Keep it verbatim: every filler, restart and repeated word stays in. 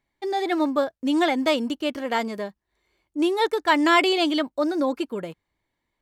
ന്നതിന് മുമ്പ് നിങ്ങൾ എന്താ ഇൻഡിക്കേറ്റർ ഇടാഞ്ഞത്? നിങ്ങൾക്ക് കണ്ണാടിയിലെങ്കിലും ഒന്ന് നോക്കിക്കൂടെ?